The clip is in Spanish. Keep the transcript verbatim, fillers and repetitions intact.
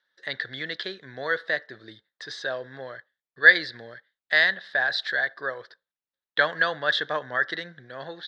and communicate more effectively to sell more, raise more, and fast-track growth. Don't know much about marketing? No